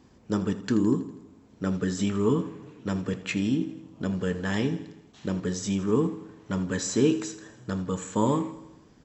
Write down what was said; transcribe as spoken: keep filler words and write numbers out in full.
number two, number zero, number three, number nine, number zero, number six, number four,